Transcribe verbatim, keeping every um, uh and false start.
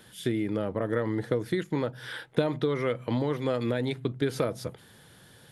и на программу Михаила Фишмана, там тоже можно на них подписаться.